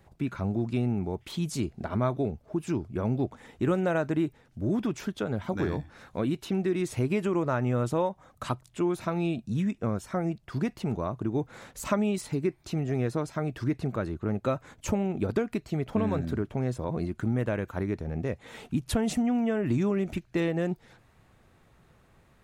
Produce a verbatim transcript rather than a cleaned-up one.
북비 강국인 뭐 피지, 남아공, 호주, 영국 이런 나라들이 모두 출전을 하고요. 네. 어, 이 팀들이 세 개 조로 나뉘어서 각 조 상위 이 위, 어, 상위 두 개 팀과 그리고 삼 위 세 개 팀 중에서 상위 두 개 팀까지 그러니까 총 여덟 개 팀이 토너먼트를 음. 통해서 이제 금메달을 가리게 되는데 이천십육 년 리우 올림픽 때는